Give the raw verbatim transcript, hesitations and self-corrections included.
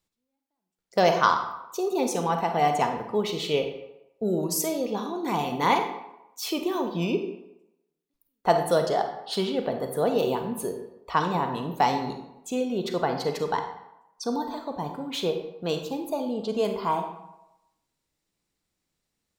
各位好，今天熊猫太后要讲的故事是五岁老奶奶去钓鱼。它的作者是日本的佐野洋子，唐亚明翻译，接力出版社出版。熊猫太后摆故事，每天在励志电台。